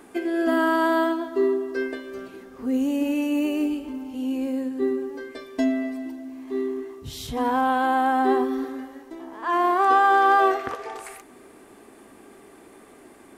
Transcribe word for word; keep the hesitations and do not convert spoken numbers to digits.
in love with you. Shine.